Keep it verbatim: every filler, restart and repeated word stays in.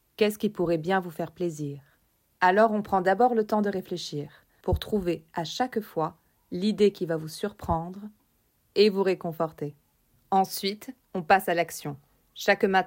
Qu'est-ce qui pourrait bien vous faire plaisir? Alors on prend d'abord le temps de réfléchir pour trouver à chaque fois l'idée qui va vous surprendre et vous réconforter. Ensuite, on passe à l'action. Chaque matin,